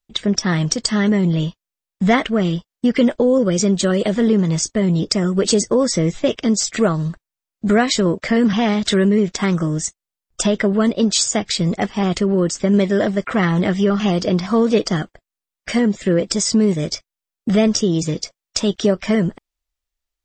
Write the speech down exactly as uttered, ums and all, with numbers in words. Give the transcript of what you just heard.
from time to time only. That way, you can always enjoy a voluminous ponytail which is also thick and strong. Brush or comb hair to remove tangles. Take a one inch section of hair towards the middle of the crown of your head and hold it up. Comb through it to smooth it. Then tease it. Take your comb